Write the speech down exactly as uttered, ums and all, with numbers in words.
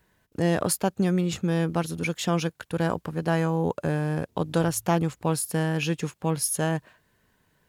Ostatnio mieliśmy bardzo dużo książek, które opowiadają o dorastaniu w Polsce, życiu w Polsce,